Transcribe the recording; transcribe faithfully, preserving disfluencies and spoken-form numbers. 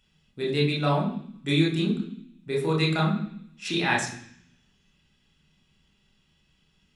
Will they be long, do you think, before they come? She asked.